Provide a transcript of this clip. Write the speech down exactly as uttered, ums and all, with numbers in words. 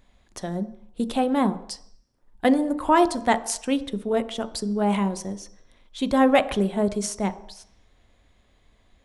Turn, he came out, and in the quiet of that street of workshops and warehouses, she directly heard his steps.